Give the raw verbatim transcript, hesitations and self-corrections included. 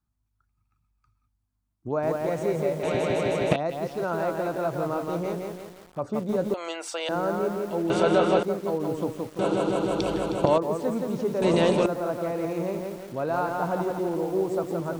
वो ऐत कैसे है? ऐत इस तरह है कि अल्लाह ताला फरमाते हैं फफिदियतुम मिन सियामिन औ सदक़तिन औ नुसुक, और उससे भी पीछे चले जाएं तो अल्लाह ताला कह रहे हैं वला तहलिकू रुऊसकुम